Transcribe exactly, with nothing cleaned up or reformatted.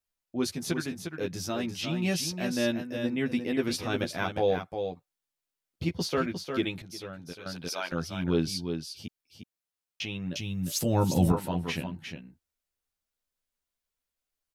was considered, was considered a, a design, design genius, genius, and then, and then, and then near the, the end of his time at Apple, Apple, people started, people started getting concerned that as a designer, designer he was he was he, he gene, gene form, form over function. function.